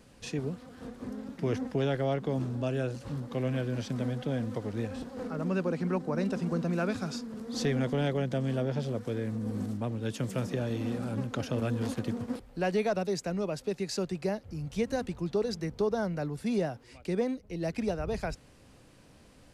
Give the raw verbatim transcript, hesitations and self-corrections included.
pues puede acabar con varias colonias de un asentamiento en pocos días. ¿Hablamos de, por ejemplo, cuarenta, cincuenta mil abejas? Sí, una colonia de cuarenta mil abejas se la pueden... Vamos, de hecho en Francia hay, han causado daños de este tipo. La llegada de esta nueva especie exótica inquieta a apicultores de toda Andalucía, que ven en la cría de abejas